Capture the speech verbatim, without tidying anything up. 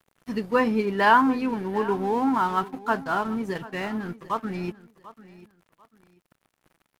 deg wahil-a yiwen n wulɣu ɣef uqader n yizerfan n tbaḍnit.